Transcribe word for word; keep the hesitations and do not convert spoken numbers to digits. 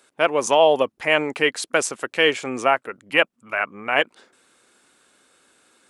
That was all the pancake specifications I could get that night.